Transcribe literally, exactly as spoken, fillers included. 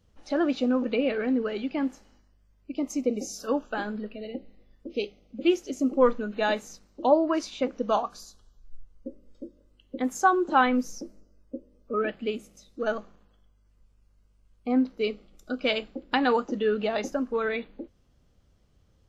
television over there anyway. You can't you can't sit in this sofa and look at it. Okay, this is important, guys. Always check the box. And sometimes, or at least, well, empty. Okay, I know what to do, guys, don't worry.